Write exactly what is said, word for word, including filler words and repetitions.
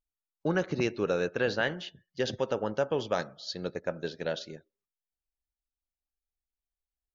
Una criatura de tres anys ja es pot aguantar pels bancs, si no té cap desgràcia.